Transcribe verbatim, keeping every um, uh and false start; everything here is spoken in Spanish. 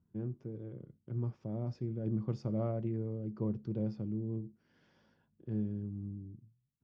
Gente, es más fácil, hay mejor salario, hay cobertura de salud. em,